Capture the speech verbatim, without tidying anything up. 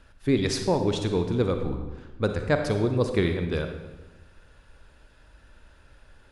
Phileas Fogg wished to go to Liverpool, but the captain would not carry him there.